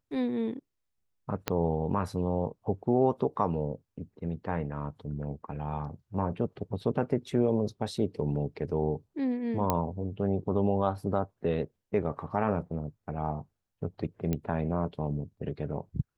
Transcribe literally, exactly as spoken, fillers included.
うんうん。あと、まあその北欧とかも行ってみたいなと思うから、まあちょっと子育て中は難しいと思うけど、うんうん。まあ本当に子供が巣立って手がかからなくなったら、ちょっと行ってみたいなとは思ってるけど、